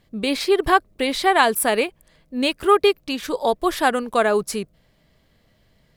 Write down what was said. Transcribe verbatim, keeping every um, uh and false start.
বেশিরভাগ pressure আলসারে necrotic tissue অপসারণ করা উচিত।